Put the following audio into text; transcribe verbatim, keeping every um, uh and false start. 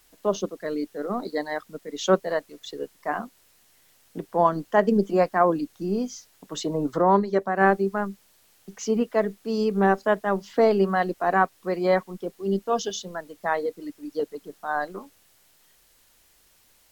τόσο το καλύτερο, για να έχουμε περισσότερα αντιοξυδοτικά. Λοιπόν, τα δημητριακά ολικής, όπως είναι η βρώμη για παράδειγμα, οι ξηροί καρποί με αυτά τα ωφέλιμα λιπαρά που περιέχουν και που είναι τόσο σημαντικά για τη λειτουργία του εγκεφάλου.